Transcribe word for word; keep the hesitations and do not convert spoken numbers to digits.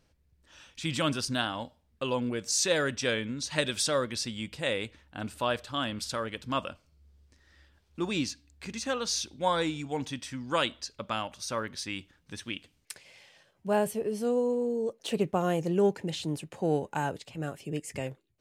She joins us now, along with Sarah Jones, head of Surrogacy U K and five-time surrogate mother. Louise, could you tell us why you wanted to write about surrogacy this week? Well, so it was all triggered by the Law Commission's report, uh, which came out a few weeks ago.